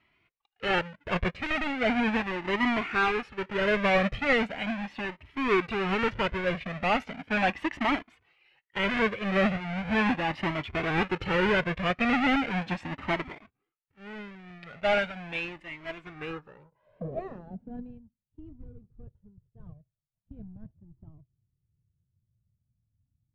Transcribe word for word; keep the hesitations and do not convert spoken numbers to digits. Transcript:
um, opportunities, that he was able to live in the house with the other volunteers, and he served food to the homeless population in Boston for like six months. And his English really got so much better. I have to tell you, after talking to him, it was just incredible. Mm, that is amazing. That is amazing. Yeah, so I mean, he really put himself, he immersed himself